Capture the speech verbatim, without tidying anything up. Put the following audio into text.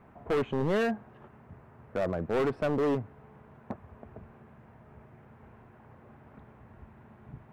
portion here, grab my board assembly,